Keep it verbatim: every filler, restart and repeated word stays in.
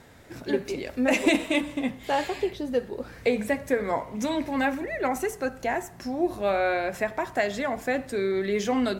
Le, le pire. pire. Ça va faire quelque chose de beau. Exactement. Donc, on a voulu lancer ce podcast pour euh, faire partager, en fait, euh, les gens de notre